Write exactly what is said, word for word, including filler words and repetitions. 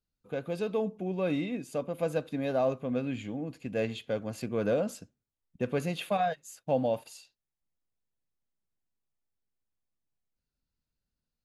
Qualquer coisa eu dou um pulo aí, só para fazer a primeira aula, pelo menos junto, que daí a gente pega uma segurança. Depois a gente faz home office.